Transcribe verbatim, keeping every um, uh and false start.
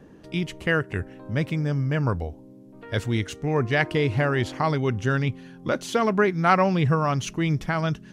each character making them memorable. As we explore Jackée Harry's Hollywood journey, let's celebrate not only her on-screen talent,